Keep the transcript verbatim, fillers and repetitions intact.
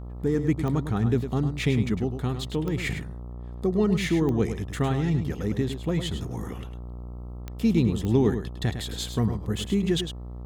They had become a kind of unchangeable constellation, the one sure way to triangulate his place in the world. Keating was lured to Texas from a prestigious